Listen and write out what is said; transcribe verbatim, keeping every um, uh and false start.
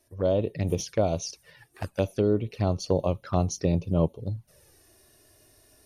read and discussed at the Third Council of Constantinople.